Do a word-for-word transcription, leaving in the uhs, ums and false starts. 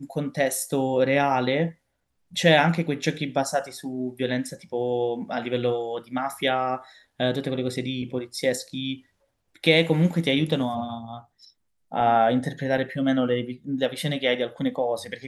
un contesto reale, cioè anche quei giochi basati su violenza tipo a livello di mafia, eh, tutte quelle cose di polizieschi, che comunque ti aiutano a, a interpretare più o meno le, vi- la visione che hai di alcune cose, perché